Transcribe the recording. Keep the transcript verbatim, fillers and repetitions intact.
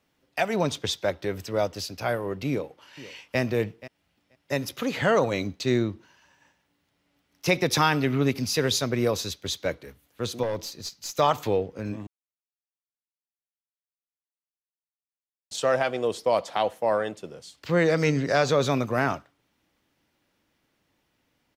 everyone's perspective throughout this entire ordeal. Yeah. And, uh, and it's pretty harrowing to take the time to really consider somebody else's perspective. First of all, it's, it's thoughtful and... Started having those thoughts, how far into this? Pretty, I mean, as I was on the ground.